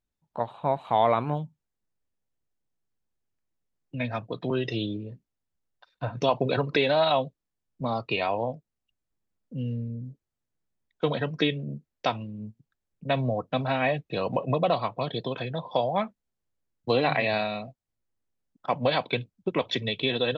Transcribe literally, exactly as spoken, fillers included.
Có khó khó lắm không? Ngành học của tôi thì à, tôi học công nghệ thông tin đó ông, mà kiểu ừm, công nghệ thông tin tầm năm một năm hai ấy, kiểu b- mới bắt đầu học đó, thì tôi thấy nó khó, với lại Ừ. à, học mới học kiến thức lập trình này kia thì tôi thấy